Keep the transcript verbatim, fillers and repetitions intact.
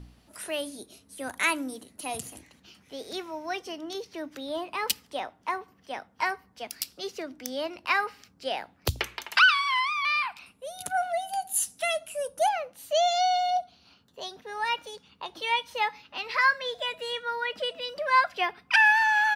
Crazy, so I need to tell you something. The evil wizard needs to be in elf jail, elf jail, elf jail. Needs to be in elf jail. Ah! The evil wizard strikes again, see? Thanks for watching X O X O, and help me get the evil wizard into elf jail. Ah!